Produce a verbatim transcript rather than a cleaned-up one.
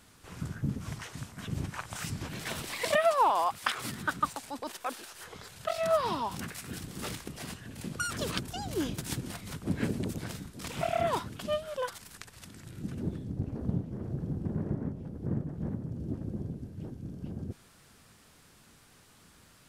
Bra! Bra! Titti! Bra, Kayla!